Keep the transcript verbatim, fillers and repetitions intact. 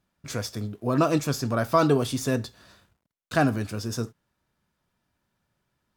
interesting. Well, not interesting, but I found it what she said kind of interesting. It says,